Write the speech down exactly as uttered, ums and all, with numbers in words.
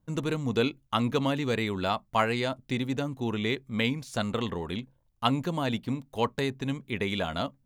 തിരുവനന്തപുരം മുതൽ അങ്കമാലി വരെയുള്ള പഴയ തിരുവിതാംകൂറിലെ മെയിൻ സെൻട്രൽ റോഡിൽ അങ്കമാലിക്കും കോട്ടയത്തിനും ഇടയിലാണ്